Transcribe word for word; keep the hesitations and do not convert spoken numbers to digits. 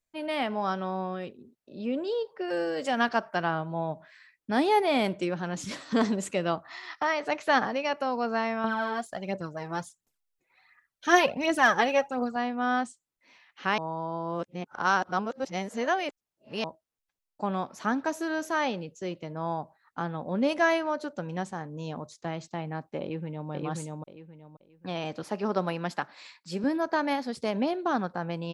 でね、もうあの、ユニークじゃなかったら、もう、なんやねんっていう話なんですけど。はい、さきさんありがとうございます。ありがとうございます。はい、みゆさんありがとうございます。はい、もうね、あ、この参加する際についての、あの、お願いをちょっと皆さんにお伝えしたいなっていうふうに思います。えっと、先ほども言いました。自分のため、そしてメンバーのために